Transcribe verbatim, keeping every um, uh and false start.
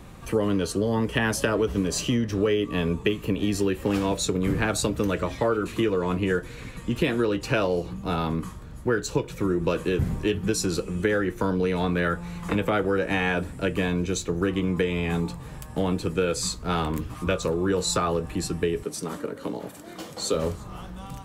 throwing this long cast out within this huge weight, and bait can easily fling off. So when you have something like a harder peeler on here, you can't really tell um, where it's hooked through, but it, it this is very firmly on there. And if I were to add, again, just a rigging band onto this, um, that's a real solid piece of bait that's not going to come off. So